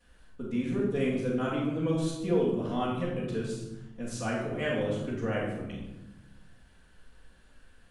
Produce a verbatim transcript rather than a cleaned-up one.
But these were things that not even the most skilled of the Han hypnotists and psychoanalysts could drag from me.